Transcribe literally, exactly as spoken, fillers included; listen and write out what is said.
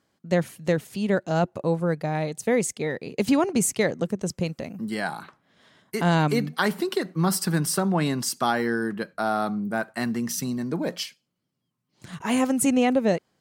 their their feet are up over a guy. It's very scary. If you want to be scared, look at this painting. Yeah. It, um, it, I think it must have in some way inspired um, that ending scene in The Witch. I haven't seen the end of it.